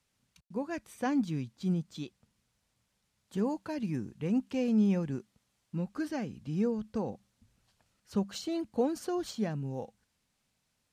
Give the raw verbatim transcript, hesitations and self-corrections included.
ごがつさんじゅういちにち、浄化流連携による木材利用等促進コンソーシアムを